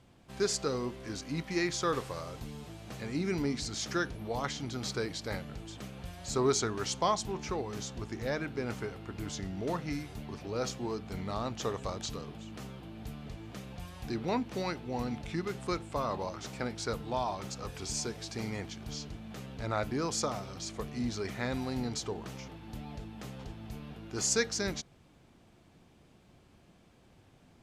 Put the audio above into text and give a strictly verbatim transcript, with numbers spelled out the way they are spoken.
This stove is E P A certified and even meets the strict Washington state standards. So it's a responsible choice with the added benefit of producing more heat with less wood than non-certified stoves. The one point one cubic foot firebox can accept logs up to sixteen inches, an ideal size for easily handling and storage. The six inch